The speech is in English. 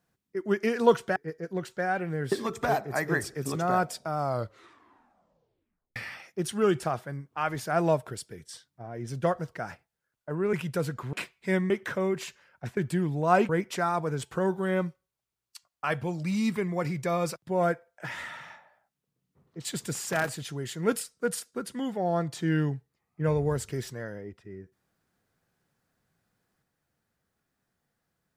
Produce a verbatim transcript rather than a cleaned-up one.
It, it looks bad. It, it looks bad, and there's it looks bad. It's, I agree. It's, it's it not. Uh, it's really tough, and obviously, I love Chris Bates. Uh, he's a Dartmouth guy. I really think he does a great him great coach. I think do like great job with his program. I believe in what he does, but it's just a sad situation. Let's let's let's move on to you know the worst case scenario. AT.